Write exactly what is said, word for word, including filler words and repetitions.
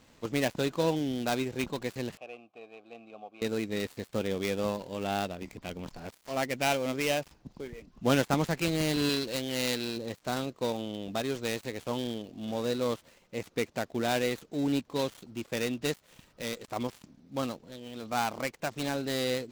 Pues mira, estoy con David Rico, que es el gerente de Blendium Oviedo y de Sectore Oviedo. Hola David, ¿qué tal? ¿Cómo estás? Hola, ¿qué tal? Buenos días. Muy bien. Bueno, estamos aquí en el, en el stand con varios D S que son modelos espectaculares, únicos, diferentes. Eh, estamos, bueno, en la recta final de,